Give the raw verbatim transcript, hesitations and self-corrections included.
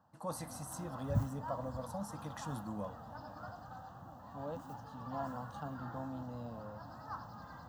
Psychose excessive réalisée par le garçon, c'est quelque chose de waouh. Oui, effectivement, on est en train de dominer euh,